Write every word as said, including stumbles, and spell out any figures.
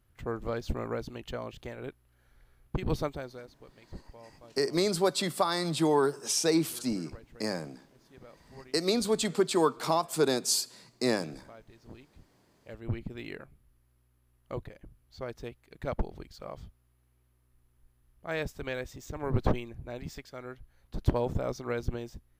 for advice from a resume challenge candidate. People sometimes ask what makes you qualified. It means what you find your safety in. It means what you put your confidence in. Five days a week, every week of the year. Okay, so I take a couple of weeks off. I estimate I see somewhere between nine thousand six hundred to twelve thousand resumes